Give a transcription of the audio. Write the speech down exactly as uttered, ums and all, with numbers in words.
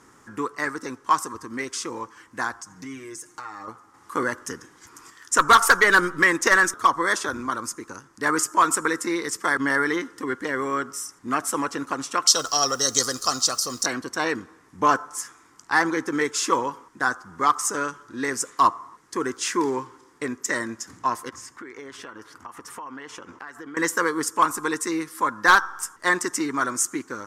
do everything possible to make sure that these are corrected. So Broxton being a maintenance corporation, Madam Speaker, their responsibility is primarily to repair roads, not so much in construction, although they're given contracts from time to time. But I'm going to make sure that Broxton lives up to the true intent of its creation, of its formation. As the Minister with responsibility for that entity, Madam Speaker,